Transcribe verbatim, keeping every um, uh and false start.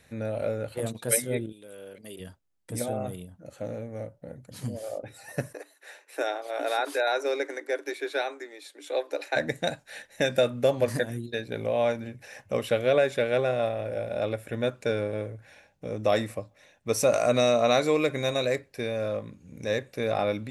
إن هي خمسة وسبعين مكسرة جيجا. المية، كسرة يا المية. خ- انا أنا عندي، انا عايز اقول لك ان كارت الشاشه عندي مش مش افضل حاجه. انت هتدمر كارت أيوة. الشاشه اللي هو لو شغالها يشغلها على فريمات آه، ضعيفه. بس انا انا عايز اقول لك ان انا لعبت آه، لعبت على البي